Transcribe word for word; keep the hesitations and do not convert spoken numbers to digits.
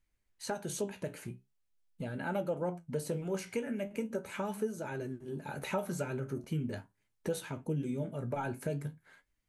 ساعة الصبح تكفي. يعني انا جربت، بس المشكلة انك انت تحافظ على ال... تحافظ على الروتين ده. تصحى كل يوم أربعة الفجر،